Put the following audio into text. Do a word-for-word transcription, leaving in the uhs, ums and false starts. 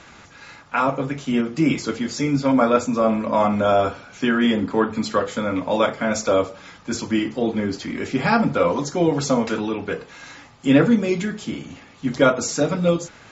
out of the key of D. So if you've seen some of my lessons on, on uh, theory and chord construction and all that kind of stuff, this will be old news to you. If you haven't, though, let's go over some of it a little bit. In every major key, you've got the seven notes